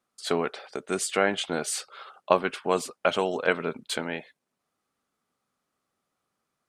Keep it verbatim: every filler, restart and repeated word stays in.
to it that the strangeness of it was at all evident to me.